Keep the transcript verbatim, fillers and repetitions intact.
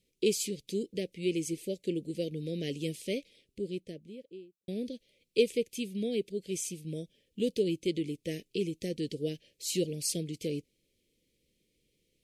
et surtout d'appuyer les efforts que le gouvernement malien fait pour établir et étendre effectivement et progressivement l'autorité de l'État et l'État de droit sur l'ensemble du territoire.